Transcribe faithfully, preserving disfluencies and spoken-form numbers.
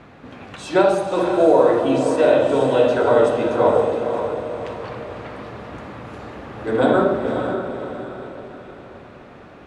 Just before he said, don't let your hearts be troubled. Remember?